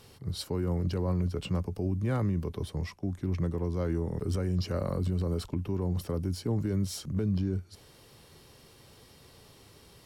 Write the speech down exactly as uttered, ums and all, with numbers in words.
swoją działalność zaczyna popołudniami, bo to są szkółki różnego rodzaju, zajęcia związane z kulturą, z tradycją, więc będzie